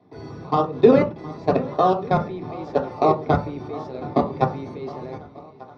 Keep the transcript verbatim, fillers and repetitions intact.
How to do it? Select all, copy, paste, select all, copy, paste, select all, copy, paste, select all.